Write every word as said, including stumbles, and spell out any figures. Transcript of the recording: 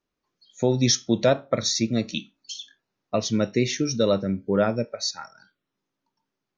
Fou disputat per cinc equips, els mateixos de la temporada passada.